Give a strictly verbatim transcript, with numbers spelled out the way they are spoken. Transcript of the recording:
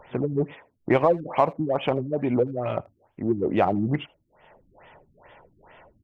يغيّر حرفي عشان النادي اللي أنا ي يعني مش